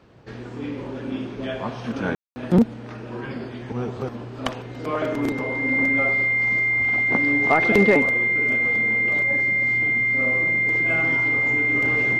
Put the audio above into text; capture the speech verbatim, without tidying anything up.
Hmm? Washington Tank.